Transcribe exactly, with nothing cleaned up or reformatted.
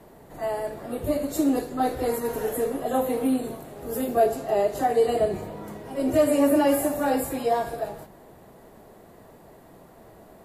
Um, and we played the tune that Mike plays with it. It's a, a lovely reel. It was written by uh, Charlie Lennon. And Desi has a nice surprise for you after that.